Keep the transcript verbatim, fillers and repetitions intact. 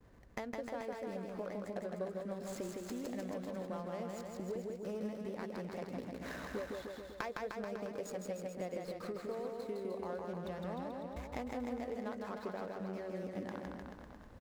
Emphasize the importance of emotional safety and emotional wellness within the acting technique, which I personally think is something that is crucial to art in general and something that is not talked about nearly enough.